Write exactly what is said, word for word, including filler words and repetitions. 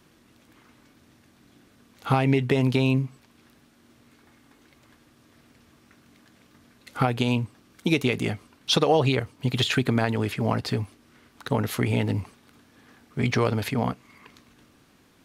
High mid-band gain. High gain. You get the idea. So they're all here. You can just tweak them manually if you wanted to. Go into freehand and redraw them if you want.